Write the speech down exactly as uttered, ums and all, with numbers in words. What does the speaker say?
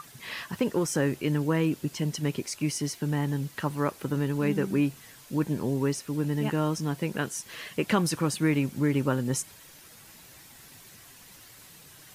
I think also, in a way, we tend to make excuses for men and cover up for them in a way mm. that we wouldn't always for women and yep. girls. And I think that's it comes across really, really well in this